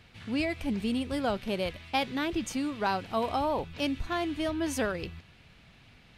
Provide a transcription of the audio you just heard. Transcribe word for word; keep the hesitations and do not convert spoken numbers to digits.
We're conveniently located at ninety-two Route zero zero in Pineville, Missouri.